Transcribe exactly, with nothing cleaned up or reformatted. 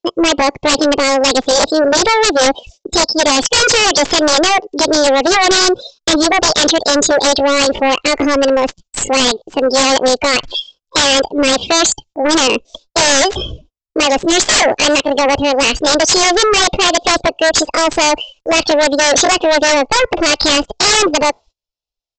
my book, Breaking the Bottle Legacy. If you leave a review, take either a screenshot or just send me a note, give me your review name, and you will be entered into a drawing for Alcohol Minimalist swag, some gear that we've got. And my first winner is my listener Sue. I'm not going to go with her last name, but she is in my private Facebook group. She's also left a review. She left a review of both the podcast and the book